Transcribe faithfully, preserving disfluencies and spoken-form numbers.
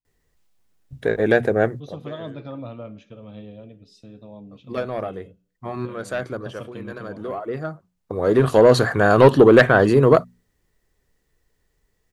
لا تمام. بص، في الأغلب ده كلامها، لا مش كلامها هي يعني، بس هي طبعا مش الله ينور قادرة عليك. هم ساعة ت- لما تكسر شافوني ان انا كلمتها أو مدلوق حاجة. عليها، هم قايلين خلاص احنا هنطلب اللي احنا عايزينه بقى.